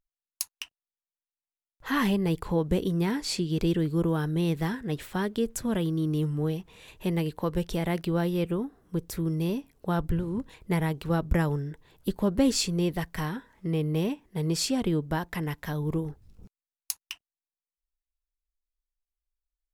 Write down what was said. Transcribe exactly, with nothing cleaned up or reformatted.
Haha hena ikombe inya cigĩrĩirwo igũrũ wa metha na ibangĩtwo raini-inĩ ĩmwe. Hena gĩkombe kĩa rangi wa yellow, mũtune, wa blue na rangi wa brown. Ikombe ici nĩ thaka, nene na nĩ cia rĩũmba kana kaurũ.